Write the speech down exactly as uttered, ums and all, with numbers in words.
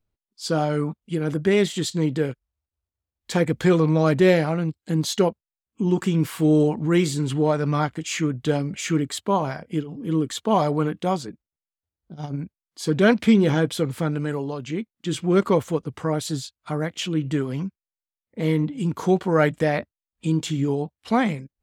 So, you know, the bears just need to take a pill and lie down and, and stop looking for reasons why the market should um, should expire. It'll it'll expire when it does it. Um, so don't pin your hopes on fundamental logic. Just work off what the prices are actually doing and incorporate that into your plan.